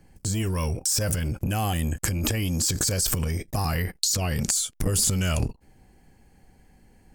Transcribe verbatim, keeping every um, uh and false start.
zero seven nine contained successfully by science personnel.